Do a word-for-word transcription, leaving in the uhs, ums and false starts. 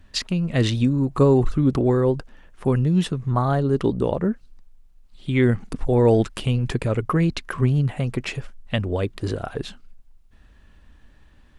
asking as you go through the world for news of my little daughter?" Here the poor old king took out a great green handkerchief and wiped his eyes.